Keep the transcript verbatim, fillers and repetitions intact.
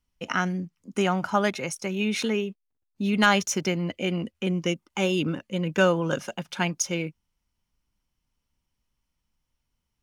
and the oncologist are usually united in in in the aim, in a goal of of trying to